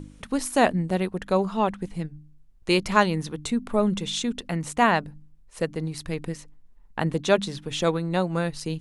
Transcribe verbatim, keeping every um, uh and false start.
It was certain that it would go hard with him. The Italians were too prone to shoot and stab, said the newspapers, and the judges were showing no mercy.